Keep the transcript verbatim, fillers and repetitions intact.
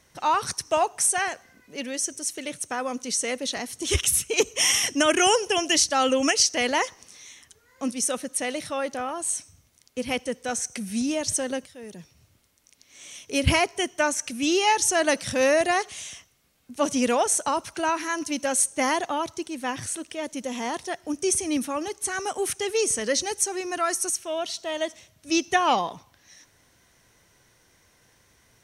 Acht Boxen, ihr wisst das vielleicht, das Bauamt war sehr beschäftigt, noch rund um den Stall herumstellen. Und wieso erzähle ich euch das? Ihr hättet das Gewirr hören sollen. Ihr hättet das Gewirr hören sollen, wo die Rosse abgelassen haben, wie das derartige Wechsel gibt in den Herden. Und die sind im Fall nicht zusammen auf der Wiese. Das ist nicht so, wie wir uns das vorstellen, wie da.